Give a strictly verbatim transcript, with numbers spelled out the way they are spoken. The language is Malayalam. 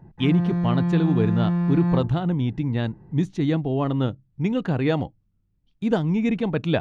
എനിക്ക് പണച്ചെലവ് വരുന്ന ഒരു പ്രധാന മീറ്റിംഗ് ഞാൻ മിസ് ചെയ്യാൻ പോവാണെന്ന് നിങ്ങൾക്കറിയാമോ? ഇത് അംഗീകരിക്കാൻ പറ്റില്ല.